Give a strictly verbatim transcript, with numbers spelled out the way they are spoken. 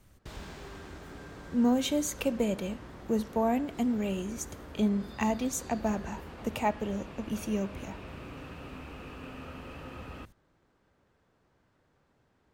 Moses Kebede was born and raised in Addis Ababa, the capital of Ethiopia.